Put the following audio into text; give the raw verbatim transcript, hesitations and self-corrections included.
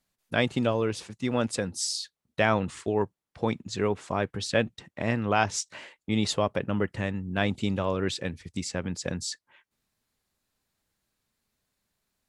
nineteen dollars and fifty-one cents, down four point zero five percent. And last, Uniswap at number ten, nineteen dollars and fifty-seven cents,